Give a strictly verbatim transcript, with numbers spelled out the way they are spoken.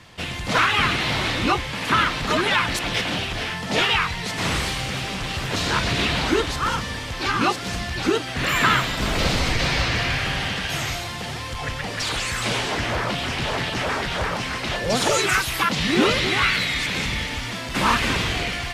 よっこれだやりゃふっよっふっ遅いな